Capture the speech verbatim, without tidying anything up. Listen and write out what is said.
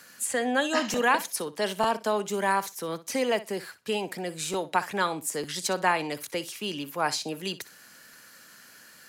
No i o dziurawcu, też warto o dziurawcu. Tyle tych pięknych ziół pachnących, życiodajnych w tej chwili właśnie w lipcu.